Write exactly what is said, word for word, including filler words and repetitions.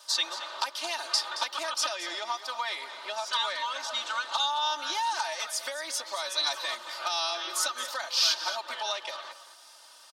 Single? I can't. I can't tell you. You'll have to wait. You'll have Sound to wait. Wise, new direction? Um, yeah, it's very surprising, I think. Um, it's something fresh. I hope people like it.